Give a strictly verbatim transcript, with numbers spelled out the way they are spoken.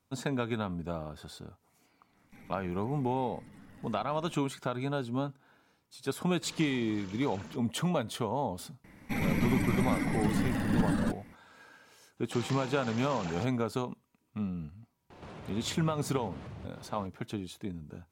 생각이 납니다 하셨어요. 아 여러분 뭐, 뭐 나라마다 조금씩 다르긴 하지만 진짜 소매치기들이 엄청 많죠. 도둑들도 많고 세입들도 많고 조심하지 않으면 여행 가서 음, 이제 실망스러운 상황이 펼쳐질 수도 있는데